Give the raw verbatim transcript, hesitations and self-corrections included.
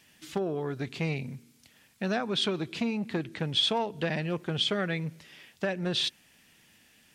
for the king. And that was so the king could consult Daniel concerning that mysterious